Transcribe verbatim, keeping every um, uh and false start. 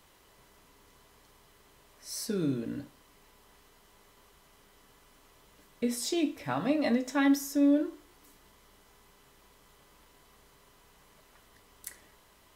Soon. Is she coming anytime soon?